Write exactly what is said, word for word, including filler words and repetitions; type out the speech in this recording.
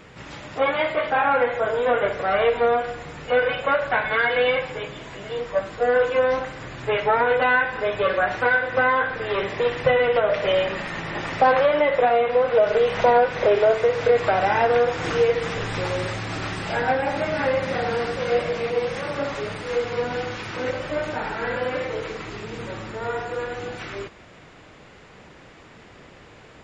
En este carro de sonido le traemos los ricos tamales de chipilín con pollo, de bolas, de hierba santa y el piste de elote. También le traemos los ricos elotes preparados y esquites. A la cena de esta noche le dejamos los ricos tamales de chipilín con pollo.